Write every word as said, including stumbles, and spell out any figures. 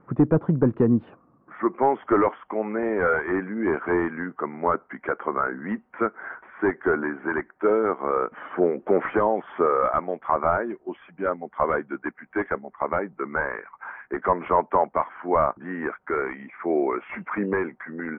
Écoutez, Patrick Balkany. Je pense que lorsqu'on est euh, élu et réélu comme moi depuis quatre-vingt-huit, c'est que les électeurs euh, font confiance euh, à mon travail, aussi bien à mon travail de député qu'à mon travail de maire. Et quand j'entends parfois dire qu'il faut supprimer le cumul